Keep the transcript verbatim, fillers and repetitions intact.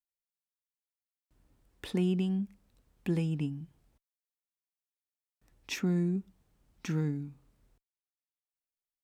pleading, bleeding, true, drew,